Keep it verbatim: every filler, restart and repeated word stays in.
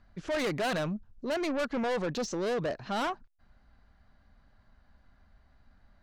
Before you gun him, let me work him over just a little bit, huh?